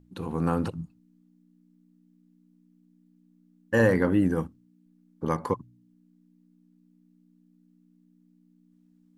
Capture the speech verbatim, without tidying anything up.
Fondamentalmente. Eh, capito? Sono d'accordo.